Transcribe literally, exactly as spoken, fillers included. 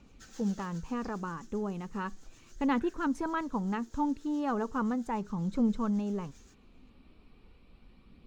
คุมการแพร่ระบาดด้วยนะคะขณะที่ความเชื่อมั่นของนักท่องเที่ยวและความมั่นใจของชุมชนในแหล่ง